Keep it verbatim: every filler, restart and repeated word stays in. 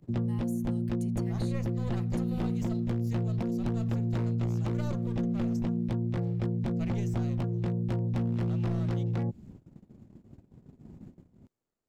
Mass look detection. ಅಕ್ರಮವಾಗಿ ಸಂಪರ್ಕಿಸಿರುವಂತಹ ಸಂಪಾದಿಸಿರ್ತಕ್ಕಂಥ ಸಾವಿರಾರು ಕೋಟಿ ರೂಪಾಯಿ ಆಸ್ತಿ ಖರ್ಗೆ ಸಾಹೇಬರು ನಮ್ಮ